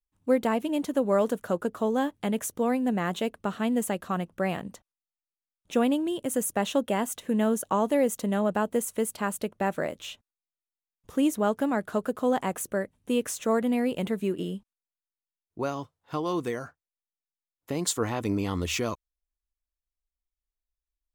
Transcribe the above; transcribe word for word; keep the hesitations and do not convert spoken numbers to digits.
We're diving into the world of Coca-Cola and exploring the magic behind this iconic brand. Joining me is a special guest who knows all there is to know about this fizztastic beverage. Please welcome our Coca-Cola expert, the extraordinary interviewee. Well, hello there. Thanks for having me on the show.